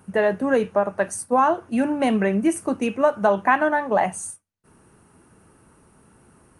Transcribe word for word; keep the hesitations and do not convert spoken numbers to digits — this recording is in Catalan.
literatura hipertextual i un membre indiscutible del cànon anglès.